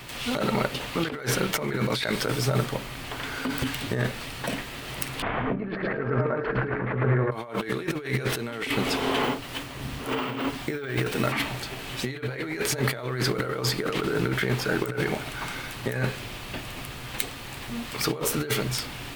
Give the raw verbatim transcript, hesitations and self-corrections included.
Dynamite. Men det är så Tommy den skämtar för sen på. Yeah. You just kind of like to a hard bagel. Either way you get the nourishment. Either way you get the nourishment. So you eat a bagel, you get the same calories or whatever else you get over the nutrients side, whatever you want. Yeah. So what's the difference?